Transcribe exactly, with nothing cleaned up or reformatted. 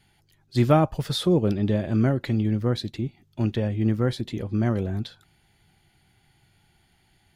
Sie war Professorin in der American University und der University of Maryland.